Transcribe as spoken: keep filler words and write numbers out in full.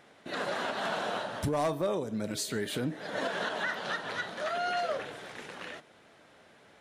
Bravo, administration.